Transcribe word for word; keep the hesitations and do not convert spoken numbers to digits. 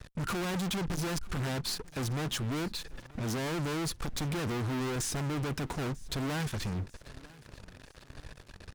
The coadjutor possessed perhaps as much wit as all those put together who were assembled at the court to laugh at him.